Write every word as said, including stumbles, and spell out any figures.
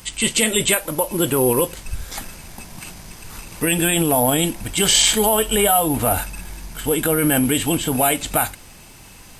Just gently jack the bottom of the door up, bring her in line, but just slightly over, because what you've got to remember is once the weight's back,